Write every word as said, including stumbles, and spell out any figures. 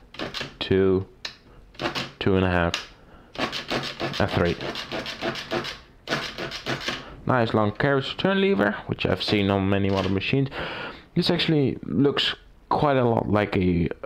two, two and a half, F three. Nice long carriage return lever, which I've seen on many other machines. This actually looks quite a lot like a